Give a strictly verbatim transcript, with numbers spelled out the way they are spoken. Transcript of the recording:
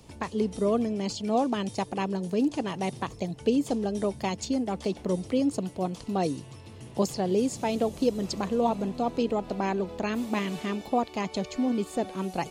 บะ Liberal និង National បានចាប់ផ្ដើមឡើងវិញខណៈដែលបកទាំងពីរសម្លឹងរកការឈានដល់កិច្ចព្រមព្រៀងសម្ព័ន្ធថ្មីអូស្ត្រាលីស្វែងរកភាពមិនច្បាស់លាស់បន្ទាប់ពីរដ្ឋបាលលោកត្រាំបានហាមឃាត់ការចុះឈ្មោះនិស្សិតអន្តរ